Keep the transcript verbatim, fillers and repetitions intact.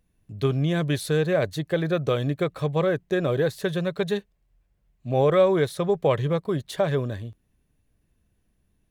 ଦୁନିଆ ବିଷୟରେ ଆଜିକାଲିର ଦୈନିକ ଖବର ଏତେ ନୈରାଶ୍ୟଜନକ ଯେ ମୋର ଆଉ ଏସବୁ ପଢ଼ିବାକୁ ଇଚ୍ଛା ହେଉନାହିଁ।